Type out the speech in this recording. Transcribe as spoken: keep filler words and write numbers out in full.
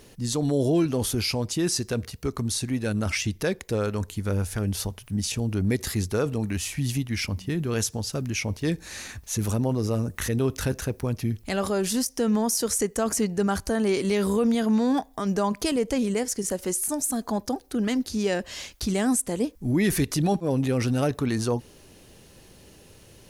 Disons, mon rôle dans ce chantier, c'est un petit peu comme celui d'un architecte, donc qui va faire une sorte de mission de maîtrise d'œuvre, donc de suivi du chantier, de responsable du chantier. C'est vraiment dans un créneau très très pointu. Alors justement, sur cet orgue de Martin, les, les Remiremont, dans quel état il est? Parce que ça fait cent cinquante ans tout de même qu'il, euh, qu'il est installé. Oui, effectivement, on dit en général que les orgues